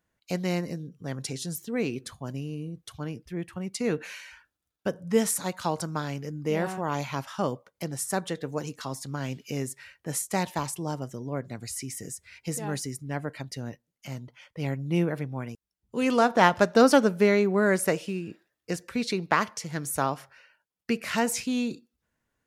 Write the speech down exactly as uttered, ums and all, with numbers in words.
And then in Lamentations three, twenty, twenty through twenty-two, but this I call to mind, and therefore yeah. I have hope. And the subject of what he calls to mind is the steadfast love of the Lord never ceases. His yeah. mercies never come to it, and they are new every morning. We love that. But those are the very words that he is preaching back to himself, because he